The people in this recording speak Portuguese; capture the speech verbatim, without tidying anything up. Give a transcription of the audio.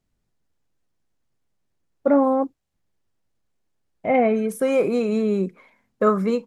Pronto. É isso. E, e- e eu vi